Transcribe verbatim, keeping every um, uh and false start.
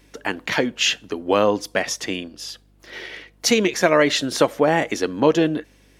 and coach the world's best teams. Team Acceleration Software is a modern,